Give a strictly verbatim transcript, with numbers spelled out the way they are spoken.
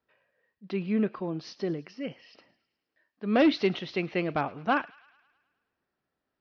Do unicorns still exist? The most interesting thing about that